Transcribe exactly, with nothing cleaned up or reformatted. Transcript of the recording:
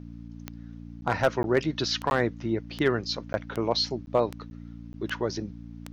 I have already described the appearance of that colossal bulk, which was in